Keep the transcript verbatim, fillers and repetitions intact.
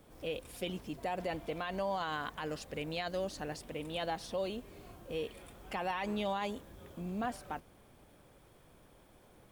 Eh, felicitar de antemano a, a los premiados, a las premiadas hoy. Eh, cada año hay más participación.